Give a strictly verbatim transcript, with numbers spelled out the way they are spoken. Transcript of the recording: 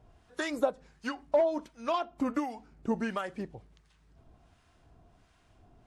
things that you ought not to do to be my people.